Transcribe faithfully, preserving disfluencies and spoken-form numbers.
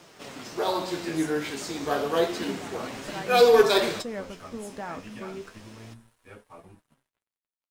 relative to the inertia seen by the right tube. In other words, I can... So you have a cool doubt where you